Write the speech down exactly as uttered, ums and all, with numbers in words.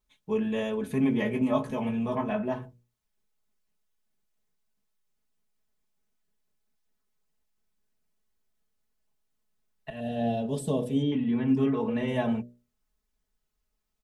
وال- والفيلم بيعجبني اكتر من المره اللي قبلها. آه بص، هو في اليومين دول اغنيه